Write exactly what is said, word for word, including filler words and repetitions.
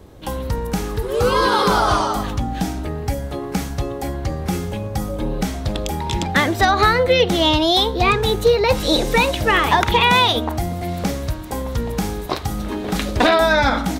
I'm so hungry, Granny. Yeah, me too. Let's eat French fries. Okay.